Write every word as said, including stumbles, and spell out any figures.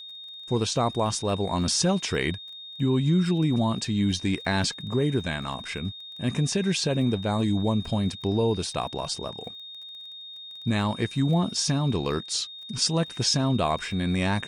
For the stop-loss level on a sell trade, you will usually want to use the Ask Greater Than option and consider setting the value one point below the stop-loss level. Now, if you want sound alerts, select the Sound option in the Act